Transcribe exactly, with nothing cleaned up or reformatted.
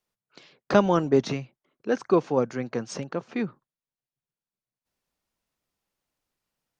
Come on, Betty. Let's go for a drink and sink a few.